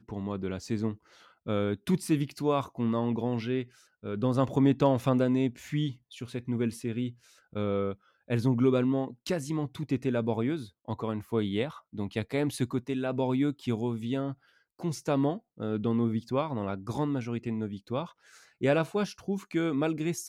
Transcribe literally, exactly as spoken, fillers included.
pour moi de la saison. Euh, toutes ces victoires qu'on a engrangées euh, dans un premier temps en fin d'année, puis sur cette nouvelle série, euh, elles ont globalement quasiment toutes été laborieuses, encore une fois hier. Donc il y a quand même ce côté laborieux qui revient constamment euh, dans nos victoires, dans la grande majorité de nos victoires. Et à la fois, je trouve que malgré